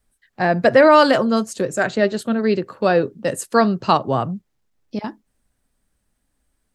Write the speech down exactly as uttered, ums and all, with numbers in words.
Um, but there are little nods to it. So actually, I just want to read a quote that's from part one. Yeah.